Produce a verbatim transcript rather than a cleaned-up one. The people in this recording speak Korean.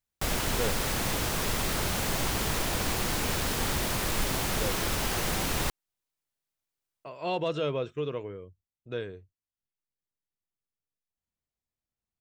네. 아, 아, 맞아요, 맞아요. 그러더라고요. 네.